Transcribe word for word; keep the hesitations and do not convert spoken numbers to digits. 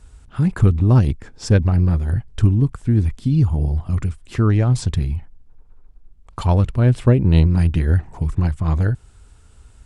"I could like," said my mother, "to look through the keyhole out of curiosity." "Call it by its right name, my dear," quoth my father.